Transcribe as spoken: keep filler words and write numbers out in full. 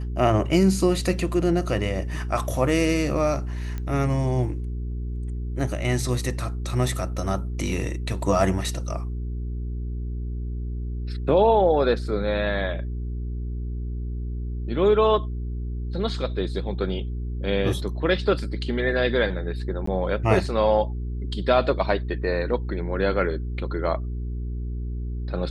あの、演奏した曲の中で、あ、これは、あの、なんか演奏してた、楽しかったなっていう曲はありましたか？そうですね。いろいろ楽しかったですよ、本当に。えっと、そうですか。これ一つって決めれないぐらいなんですけども、やっぱりはい。その、ギターとか入ってて、ロックに盛り上がる曲が楽